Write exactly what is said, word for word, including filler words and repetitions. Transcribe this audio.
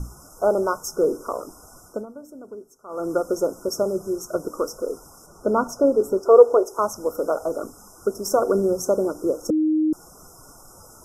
and a max grade column. The numbers in the weights column represent percentages of the course grade. The max grade is the total points possible for that item, which you set when you are setting up the activity.